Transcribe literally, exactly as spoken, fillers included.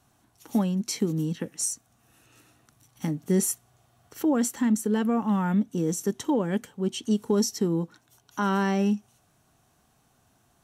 point two meters. And this force times the lever arm is the torque, which equals to I